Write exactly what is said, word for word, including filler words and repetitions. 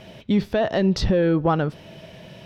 you fit into one of